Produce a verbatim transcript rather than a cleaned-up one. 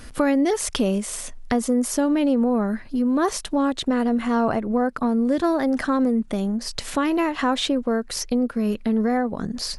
For in this case, as in so many more, you must watch Madam How at work on little and common things to find out how she works in great and rare ones.